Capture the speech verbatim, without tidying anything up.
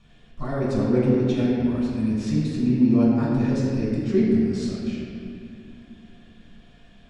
Pirates are regular jaguars, and it seems to me we ought not to hesitate to treat them as such.